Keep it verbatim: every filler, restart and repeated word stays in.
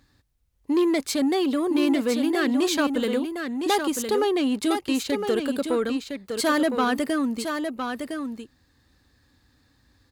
నిన్న చెన్నైలో నేను వెళ్ళిన అన్ని షాపులలో నాకిష్టమైన ఇజోడ్ టీ షర్ట్ దొరకకపోవడం చాలా బాధగా ఉంది.